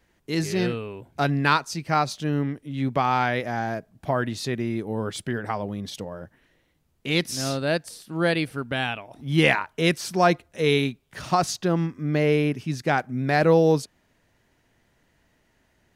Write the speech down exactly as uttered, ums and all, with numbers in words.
isn't Ew. a Nazi costume you buy at Party City or Spirit Halloween store. It's no, that's ready for battle. Yeah, it's like a custom made. He's got medals.